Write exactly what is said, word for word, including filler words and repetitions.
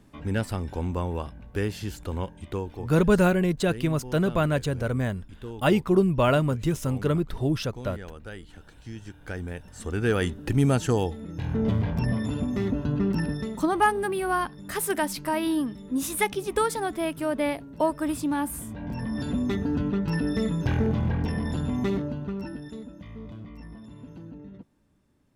गर्भधारणेच्या किंवा स्तनपानाच्या दरम्यान आईकडून बाळामध्ये संक्रमित होऊ शकतात.